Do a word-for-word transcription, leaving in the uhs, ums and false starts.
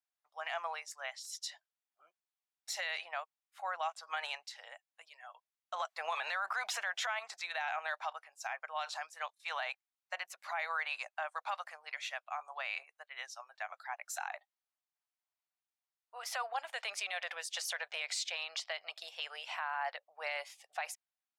on Emily's list to, you know, pour lots of money into, you know, electing women. There are groups that are trying to do that on the Republican side, but a lot of times they don't feel like that it's a priority of Republican leadership on the way that it is on the Democratic side. So one of the things you noted was just sort of the exchange that Nikki Haley had with Vice